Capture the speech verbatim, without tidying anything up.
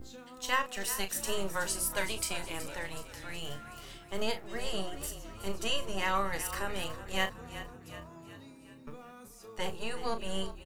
chapter sixteen, verses thirty-two and thirty-three. And it reads, "Indeed the hour is coming, yet that you will be